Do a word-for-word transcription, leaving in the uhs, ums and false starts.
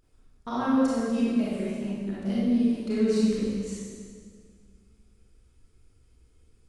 I will tell you everything, and then you can do as you please.